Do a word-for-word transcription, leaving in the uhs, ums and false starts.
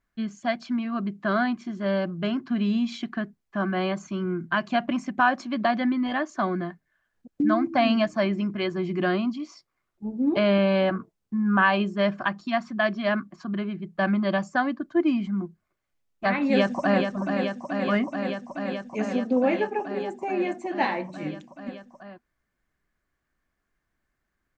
e sete mil habitantes, é bem turística também, assim. Aqui a principal atividade é a mineração, né? Não tem Hum, essas empresas grandes, uhum. é, mas é, aqui a cidade é, sobrevive da mineração e do turismo. E Ai, aqui eu é, sou é, é, suspeita, é, é, é, é, é, eu sou doida para conhecer aí a cidade.